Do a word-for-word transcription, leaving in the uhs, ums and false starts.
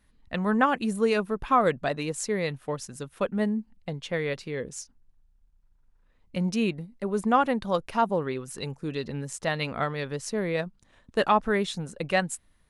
and were not easily overpowered by the Assyrian forces of footmen and charioteers. Indeed, it was not until cavalry was included in the standing army of Assyria that operations against